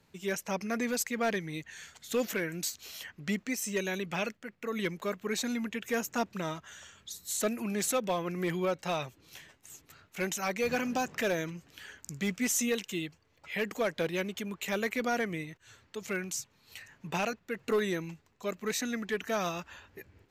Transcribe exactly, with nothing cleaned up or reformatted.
की स्थापना दिवस के बारे में। सो फ्रेंड्स, बीपीसीएल यानी भारत पेट्रोलियम कॉरपोरेशन लिमिटेड की स्थापना सन उन्नीस सौ बावन में हुआ था। फ्रेंड्स, आगे अगर हम बात करें बीपीसीएल के हेडक्वार्टर यानी कि मुख्यालय के बारे में, तो friends Bharat petroleum corporation limited का